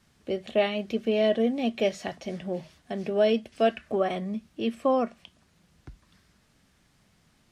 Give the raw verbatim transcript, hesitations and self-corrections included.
Bydd rhaid i fi yrru neges atyn nhw yn dweud fod Gwen i ffwrdd.